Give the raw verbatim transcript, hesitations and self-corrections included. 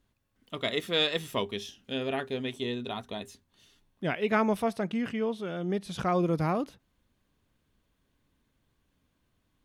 Oké, okay, even, even focus. Uh, we raken een beetje de draad kwijt. Ja, ik hou me vast aan Kyrgios, uh, mits de schouder het houdt.